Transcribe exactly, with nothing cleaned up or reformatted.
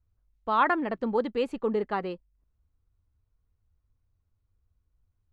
பாடம் நடத்தும்போது பேசிக் கொண்டிருக்காதே.